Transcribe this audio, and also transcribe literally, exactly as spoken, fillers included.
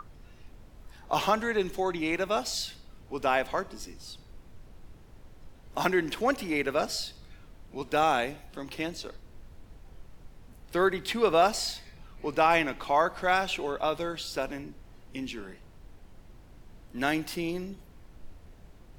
one hundred forty-eight of us will die of heart disease. one hundred twenty-eight of us will die from cancer. thirty-two of us will die in a car crash or other sudden injury. nineteen